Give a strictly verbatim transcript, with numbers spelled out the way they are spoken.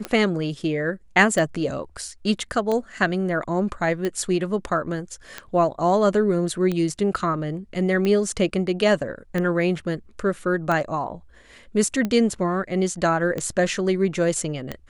family here as at the Oaks, each couple having their own private suite of apartments, while all other rooms were used in common and their meals taken together, an arrangement preferred by all. Mister Dinsmore and his daughter especially rejoicing in it.